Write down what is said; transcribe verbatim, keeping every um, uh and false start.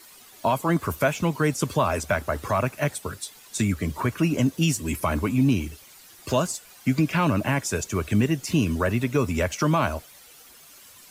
Offering professional-grade supplies backed by product experts so you can quickly and easily find what you need. Plus, you can count on access to a committed team ready to go the extra mile